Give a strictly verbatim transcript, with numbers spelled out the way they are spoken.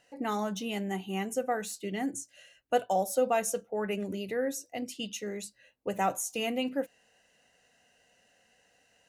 Technology in the hands of our students, but also by supporting leaders and teachers with outstanding